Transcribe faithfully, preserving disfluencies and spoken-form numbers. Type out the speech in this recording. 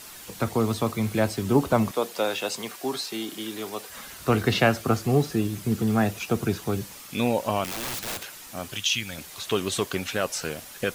такой высокой инфляции. Вдруг там кто-то сейчас не в курсе или вот только сейчас проснулся и не понимает, что происходит. Ну, а, причины столь высокой инфляции – это